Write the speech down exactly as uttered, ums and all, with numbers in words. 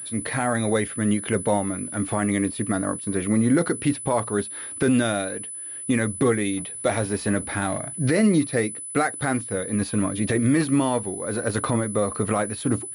and cowering away from a nuclear bomb and, and finding it in Superman representation. When you look at Peter Parker as the nerd, you know, bullied, but has this inner power. Then you take Black Panther in the cinemas. You take Miz Marvel as, as a comic book of like the sort of